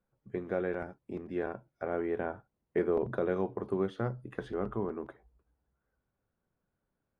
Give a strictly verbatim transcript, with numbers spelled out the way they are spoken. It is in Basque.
Bengalera, hindia, arabiera edo galego-portugesa ikasi beharko genuke.